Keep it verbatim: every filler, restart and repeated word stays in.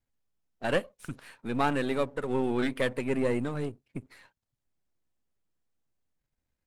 अरे विमान हेलीकॉप्टर वो वही कैटेगरी आई ना भाई।